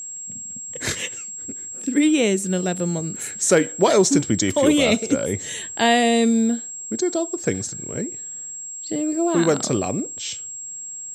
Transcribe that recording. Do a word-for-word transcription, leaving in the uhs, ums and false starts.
Three years and eleven months. So what else did we do for your birthday? Um, we did other things, didn't we? Did we go out? We went to lunch.